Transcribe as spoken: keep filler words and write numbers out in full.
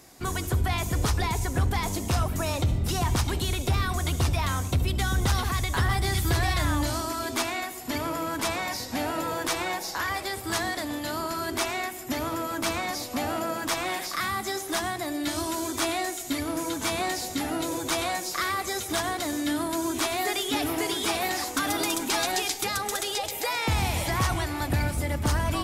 Moving too fast, and we'll blast and blow past your girlfriend. Yeah, we get it down when they get down. If you don't know how to do I it, just learned a new dance, new dance, new dance. I just learned a new dance, new dance, new dance. I just learned a new dance, new dance, new dance. I just learned a new dance. To the X, to the X, all the links go get down with the X. So I went my girls to the party.